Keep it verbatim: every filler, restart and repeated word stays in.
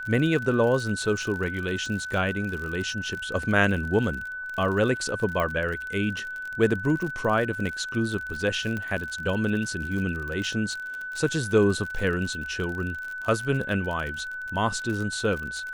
Many of the laws and social regulations guiding the relationships of man and woman are relics of a barbaric age where the brutal pride of an exclusive possession had its dominance in human relations, such as those of parents and children, husband and wives, masters and servants,